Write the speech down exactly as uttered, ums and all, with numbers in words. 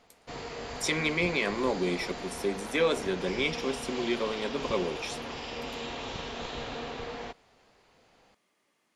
Тем не менее, многое еще предстоит сделать для дальнейшего стимулирования добровольчества.